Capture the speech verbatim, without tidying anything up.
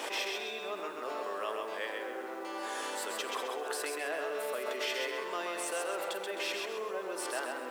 sheen on another brown hair. Such a coaxing elf, I had to shake myself to make sure I was standing.